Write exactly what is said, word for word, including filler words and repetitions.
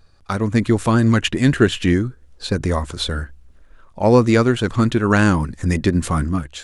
"I don't think you'll find much to interest you," said the officer. "All of the others have hunted around, and they didn't find much.